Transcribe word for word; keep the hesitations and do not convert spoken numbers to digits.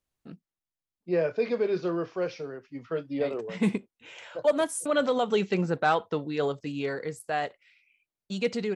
Yeah, think of it as a refresher if you've heard the right. other one. Well, that's one of the lovely things about the Wheel of the Year is that you get to do